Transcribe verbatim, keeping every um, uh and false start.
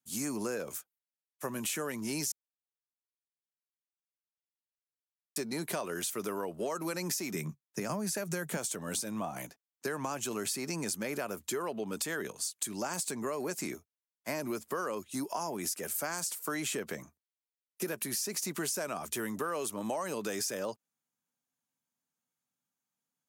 you live. From ensuring easy to new colors for their award-winning seating, they always have their customers in mind. Their modular seating is made out of durable materials to last and grow with you. And with Burrow, you always get fast, free shipping. Get up to sixty percent off during Burrow's Memorial Day sale